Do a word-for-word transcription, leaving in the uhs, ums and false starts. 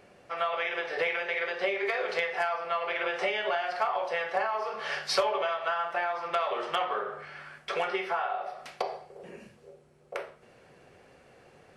dollar bigger than ten, take it a take it a go, ten thousand dollar bigger than ten, last call, ten thousand, sold about nine thousand dollars, number twenty-five.